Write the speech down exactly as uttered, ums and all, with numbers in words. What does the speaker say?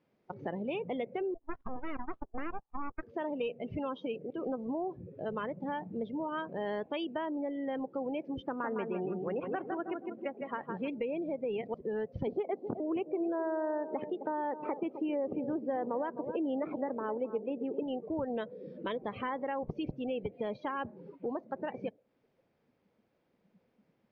اخسر هلي اللي تم اخسر هلي ألفين وعشرين نظموه معناتها مجموعه طيبه من المكونات المجتمع المدني، وانا حضرت وكتبت بطبيعه الحال جاء البيان هذايا تفاجات، ولكن الحقيقه تحطيت في في زوز مواقف اني نحضر مع اولاد بلادي واني نكون معناتها حاضره وبصفتي نائبه شعب ومسقط راسي